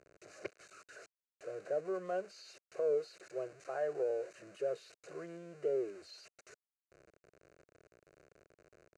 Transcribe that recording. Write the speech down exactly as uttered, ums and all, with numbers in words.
The government's post went viral in just three days.